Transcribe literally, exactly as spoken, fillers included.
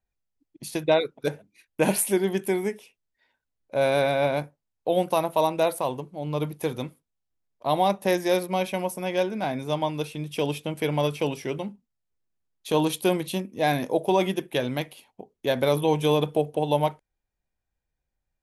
İşte der, de- dersleri bitirdik. Ee, on tane falan ders aldım. Onları bitirdim. Ama tez yazma aşamasına geldi, aynı zamanda şimdi çalıştığım firmada çalışıyordum. Çalıştığım için yani okula gidip gelmek, yani biraz da hocaları pohpohlamak